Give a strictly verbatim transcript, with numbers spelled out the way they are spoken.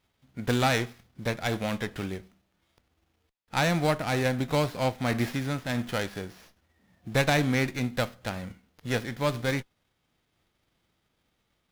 the life that I wanted to live. I am what I am because of my decisions and choices that I made in tough time. Yes, it was very